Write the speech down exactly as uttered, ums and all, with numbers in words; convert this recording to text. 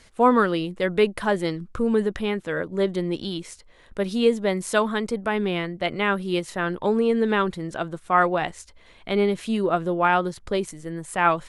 Formerly, their big cousin, Puma the panther, lived in the east, but he has been so hunted by man that now he is found only in the mountains of the far west, and in a few of the wildest places in the south.